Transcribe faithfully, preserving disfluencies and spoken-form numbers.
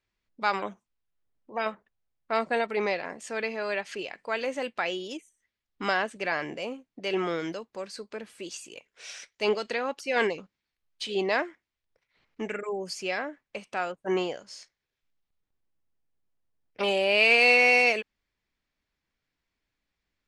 Vamos, vamos, vamos con la primera, sobre geografía. ¿Cuál es el país más grande del mundo por superficie? Tengo tres opciones. China, Rusia, Estados Unidos. Eh,